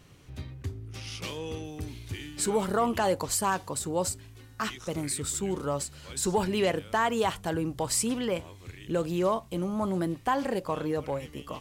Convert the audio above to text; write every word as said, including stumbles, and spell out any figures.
Su voz ronca de cosaco, su voz áspera en susurros, su voz libertaria hasta lo imposible, lo guió en un monumental recorrido poético.